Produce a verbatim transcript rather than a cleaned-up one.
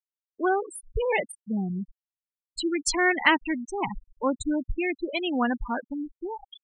Will spirits, then, to return after death, or to appear to any one apart from the flesh?